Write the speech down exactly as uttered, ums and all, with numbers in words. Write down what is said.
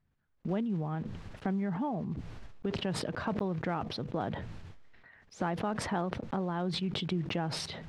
when you want, from your home, with just a couple of drops of blood. Zyfox Health allows you to do just